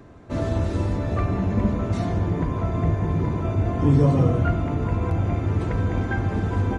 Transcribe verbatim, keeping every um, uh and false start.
不要了。